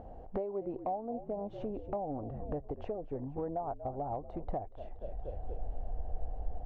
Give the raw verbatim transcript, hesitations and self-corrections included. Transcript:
They were the only things she owned that the children were not allowed to touch.